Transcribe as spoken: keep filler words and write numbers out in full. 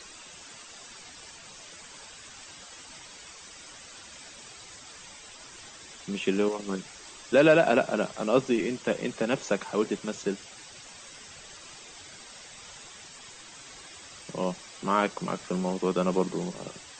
مش اللي هو عمل. لا لا لا لا لا، انا قصدي انت انت نفسك حاولت تمثل. اه، معاك معاك في الموضوع ده، انا برضو